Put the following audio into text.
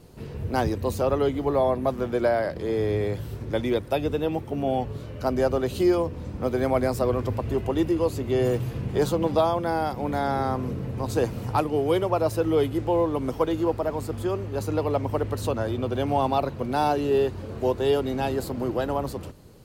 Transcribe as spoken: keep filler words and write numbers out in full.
Nadie. Entonces ahora los equipos los vamos a armar desde la, eh, la libertad que tenemos como candidato elegido. No tenemos alianza con otros partidos políticos, así que eso nos da una, una, no sé, algo bueno para hacer los equipos, los mejores equipos para Concepción y hacerlo con las mejores personas. Y no tenemos amarres con nadie, boteo ni nadie, eso es muy bueno para nosotros.